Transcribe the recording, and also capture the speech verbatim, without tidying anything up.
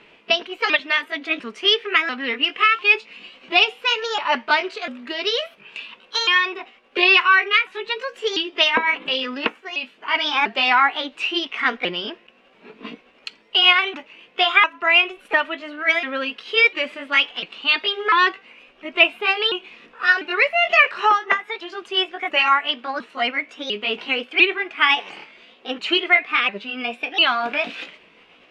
Thank you so much, Not So Gentle Tea, for my lovely review package. They sent me a bunch of goodies, and they are Not So Gentle Tea. They are a loose leaf, I mean, they are a tea company. And they have branded stuff, which is really, really cute. This is like a camping mug that they sent me. Um, the reason they're called Not So Gentle Tea is because they are a bold flavored tea. They carry three different types in two different packaging, and they sent me all of it.